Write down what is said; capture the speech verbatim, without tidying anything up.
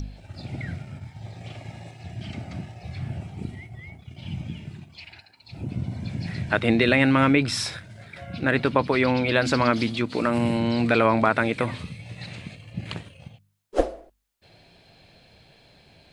At hindi lang yan mga migs, narito pa po yung ilan sa mga video po ng dalawang batang ito.